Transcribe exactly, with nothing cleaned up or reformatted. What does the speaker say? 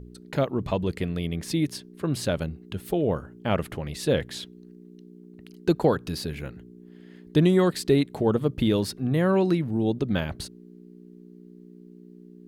cut Republican-leaning seats from seven to four out of twenty-six. The court decision. The New York State Court of Appeals narrowly ruled the maps